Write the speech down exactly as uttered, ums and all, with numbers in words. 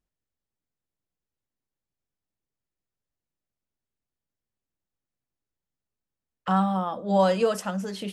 啊，我有尝试去